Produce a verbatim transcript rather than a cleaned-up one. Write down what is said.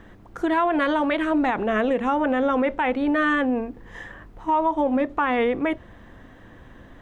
คือถ้าวันนั้นเราไม่ทำแบบนั้นหรือถ้าวันนั้นเราไม่ไปที่นั่นพ่อก็คงไม่ไปไม่